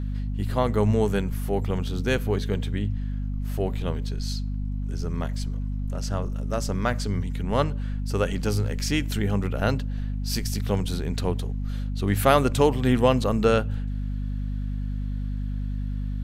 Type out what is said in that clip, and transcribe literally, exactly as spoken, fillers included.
he can't go more than four kilometers. Therefore, it's going to be four kilometers is a maximum. That's how that's a maximum he can run, so that he doesn't exceed three hundred sixty kilometers in total. So we found the total he runs under